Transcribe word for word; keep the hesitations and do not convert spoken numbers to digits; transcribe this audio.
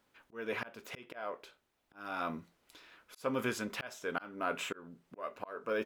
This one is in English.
where they had to take out um, some of his intestine. I'm not sure what part, but they